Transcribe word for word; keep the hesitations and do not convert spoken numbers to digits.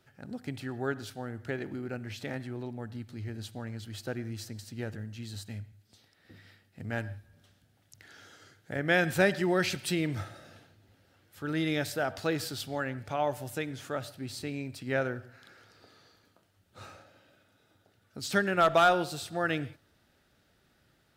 And look into your word this morning. We pray that we would understand you a little more deeply here this morning as we study these things together. In Jesus' name, amen. Amen. Thank you, worship team, for leading us to that place this morning. Powerful things for us to be singing together. Let's turn in our Bibles this morning